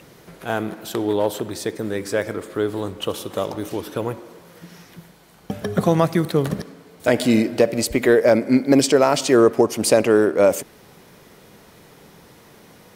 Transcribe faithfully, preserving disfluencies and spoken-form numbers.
Um, so we'll also be seeking the executive approval and trust that that will be forthcoming. I call Matthew O'Toole. Thank you, Deputy Speaker. Um, Minister, last year a report from Centre uh,